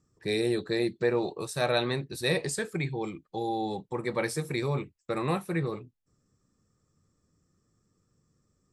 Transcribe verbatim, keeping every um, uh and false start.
Ok, ok, pero, o sea, realmente, ¿ese ese es frijol? O porque parece frijol, pero no es frijol.